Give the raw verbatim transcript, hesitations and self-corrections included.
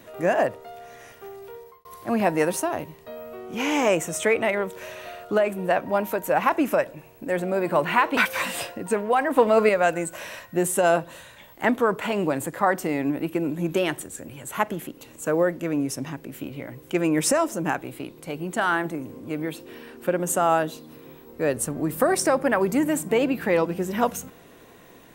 Good. And we have the other side. Yay, so straighten out your legs, and that one foot's a happy foot. There's a movie called Happy Foot. It's a wonderful movie about these, this uh, Emperor Penguin. It's a cartoon. He, can, he dances and he has happy feet. So we're giving you some happy feet here. Giving yourself some happy feet. Taking time to give your foot a massage. Good, so we first open up, we do this baby cradle because it helps